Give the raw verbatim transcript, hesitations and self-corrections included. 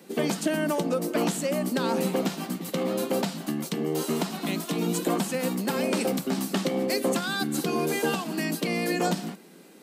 Face turn on the bass at night, and King's Cross at night. It's time to move it on and give it up.